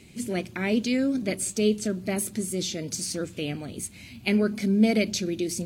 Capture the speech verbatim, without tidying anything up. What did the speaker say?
like I do that states are best positioned to serve families, and we're committed to reducing